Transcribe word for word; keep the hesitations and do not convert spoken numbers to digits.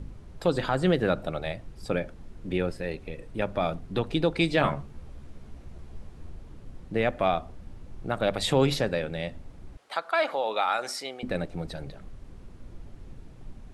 当時初めてだったのね、それ。美容整形。やっぱドキドキじゃん。で、やっぱ、なんかやっぱ消費者だよね。高い方が安心みたいな気持ちあるじゃん。